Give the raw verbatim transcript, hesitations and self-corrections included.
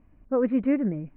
What would you do to me?